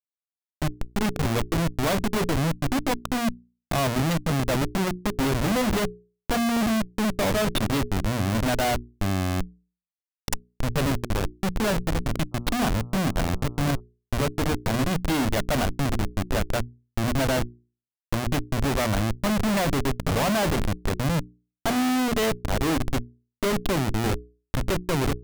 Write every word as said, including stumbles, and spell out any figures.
원화되기 때문에 환율의 바로 직접적으로 직접적으로